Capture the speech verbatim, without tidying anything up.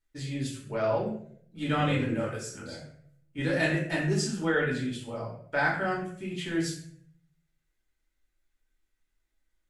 is used well, you don't even notice it there. You do, and, and this is where it is used well. Background features